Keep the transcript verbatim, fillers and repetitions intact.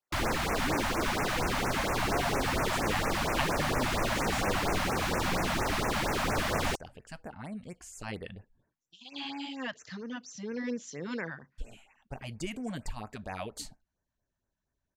Stuff, except that I'm excited. Yeah, it's coming up sooner and sooner. Yeah, but I did want to talk about